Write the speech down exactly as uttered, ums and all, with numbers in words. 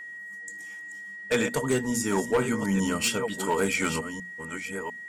Elle est organisée au Royaume-Uni en chapitres régionaux.